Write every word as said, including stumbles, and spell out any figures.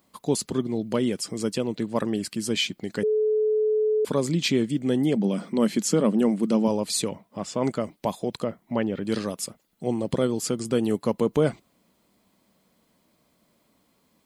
легко спрыгнул боец, затянутый в армейский защитный костюм. Различия видно не было, но офицера в нем выдавало все – осанка, походка, манера держаться. Он направился к зданию ка пэ пэ,